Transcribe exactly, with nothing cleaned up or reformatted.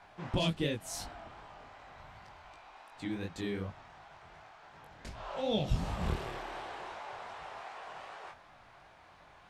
Buckets. Do the do. Oh.